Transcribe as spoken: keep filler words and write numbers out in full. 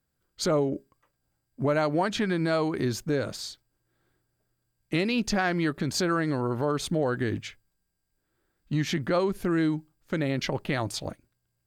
So what I want you to know is this. Anytime you're considering a reverse mortgage, you should go through financial counseling.